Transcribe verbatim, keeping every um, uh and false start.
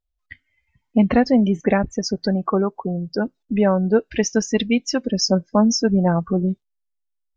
Entrato in disgrazia sotto Niccolò quinto, Biondo prestò servizio presso Alfonso di Napoli.